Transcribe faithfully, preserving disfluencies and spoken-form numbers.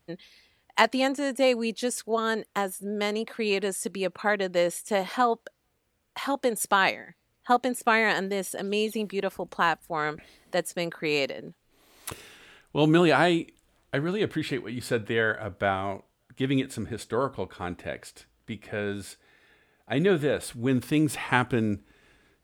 at the end of the day, we just want as many creatives to be a part of this to help help inspire, help inspire on this amazing, beautiful platform that's been created. Well, Amelia, I, I really appreciate what you said there about giving it some historical context, because I know this, when things happen